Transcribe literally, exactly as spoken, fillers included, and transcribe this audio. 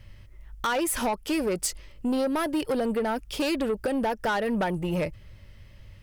Ice hockey ਵਿੱਚ ਨਿਯਮਾਂ ਦੀ ਉਲੰਘਣਾ ਖੇਡ ਰੁਕਣ ਦਾ ਕਾਰਨ ਬਣਦੀ ਹੈ।